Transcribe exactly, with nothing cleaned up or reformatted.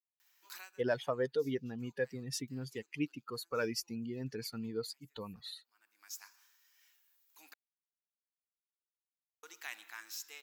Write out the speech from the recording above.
El alfabeto vietnamita tiene signos diacríticos para distinguir entre sonidos y tonos.